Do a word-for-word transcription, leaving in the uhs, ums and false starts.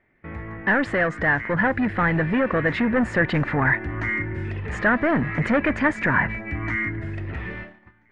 Our sales staff will help you find the vehicle that you've been searching for. Stop in and take a test drive.